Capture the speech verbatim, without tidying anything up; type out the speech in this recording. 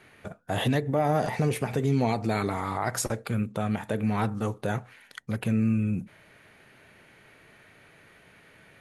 هناك بقى احنا مش محتاجين معادلة، على عكسك انت محتاج معادلة وبتاع. لكن